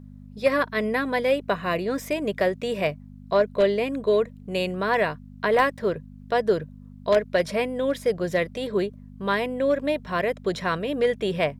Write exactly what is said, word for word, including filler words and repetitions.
यह अन्नामलई पहाड़ियों से निकलती है और कोल्लेनगोड, नेनमारा, अलाथुर, पदुर और पझयन्नूर से गुजरती हुई मायन्नूर में भारतपुझा में मिलती है।